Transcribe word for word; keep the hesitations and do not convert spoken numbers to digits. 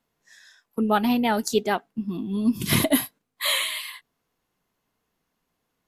คุณบอลให้แนวคิดแบบอื้อหือ